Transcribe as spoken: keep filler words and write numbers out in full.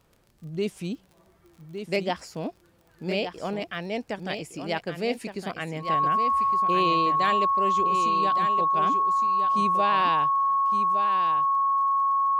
des filles, des, des garçons. Mais garçons, on est en internat ici. Il n'y a que vingt filles qui sont en internat. Et dans les projets aussi, il y a un programme qui va, qui va